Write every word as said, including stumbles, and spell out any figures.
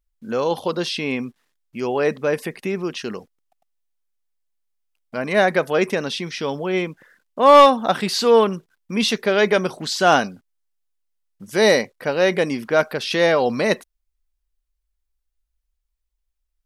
לאור חודשים יורד באפקטיביות שלו. ואני אגב ראיתי אנשים שאומרים, או, החיסון, מי שכרגע מחוסן, וכרגע נפגע קשה או מת,